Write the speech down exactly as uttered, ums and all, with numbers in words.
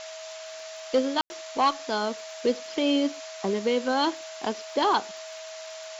It's a long walk though, with trees and a river and stuff.